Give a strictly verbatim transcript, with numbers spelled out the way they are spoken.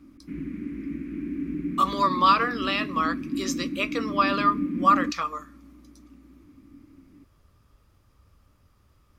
A more modern landmark is the Eckenweiler Water Tower.